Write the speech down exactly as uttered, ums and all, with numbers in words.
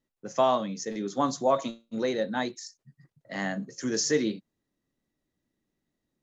the following. He said he was once walking late at night and through the city,